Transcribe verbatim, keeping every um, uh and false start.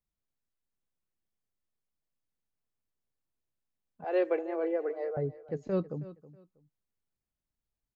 अरे बढ़िया बढ़िया बढ़िया भाई, कैसे हो तुम?